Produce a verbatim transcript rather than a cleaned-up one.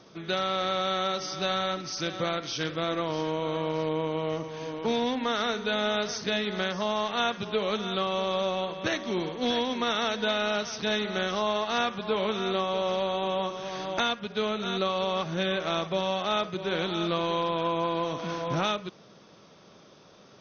دستم سپرش برا اومد از خیمه ها عبدالله، بگو اومد از خیمه ها عبدالله، عبدالله ابا عبدالله.